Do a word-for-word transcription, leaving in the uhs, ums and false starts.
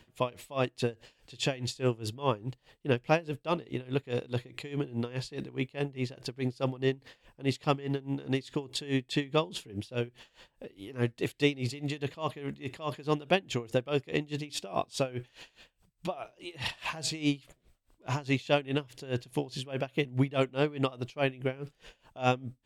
fight, fight to, to change Silva's mind. You know, players have done it. You know, look at look at Koeman and Niasse at the weekend. He's had to bring someone in, and he's come in and, and he's scored two two goals for him. So, uh, you know, if Deeney's injured, Lukaku, Lukaku's on the bench, or if they both get injured, he starts. So, but has he has he shown enough to, to force his way back in? We don't know. We're not at the training ground. Um,